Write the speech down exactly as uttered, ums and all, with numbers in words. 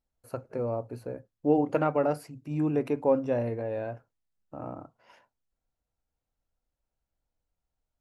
सकते हो आप इसे। वो उतना बड़ा सीपीयू लेके कौन जाएगा यार। हाँ।